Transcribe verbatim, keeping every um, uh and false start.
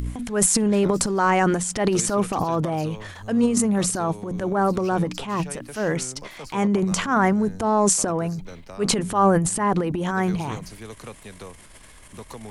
Beth was soon able to lie on the study sofa all day, amusing herself with the well-beloved cats at first, and in time with Doll's sewing, which had fallen sadly behindhand.